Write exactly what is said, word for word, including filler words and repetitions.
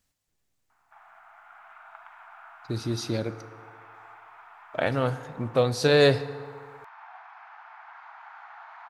Sí, sí, es cierto. Bueno, entonces,